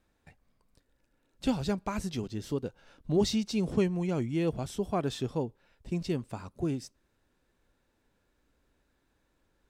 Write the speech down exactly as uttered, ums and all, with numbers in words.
就好像八十九节说的，摩西进会幕要与耶和华说话的时候，听见法柜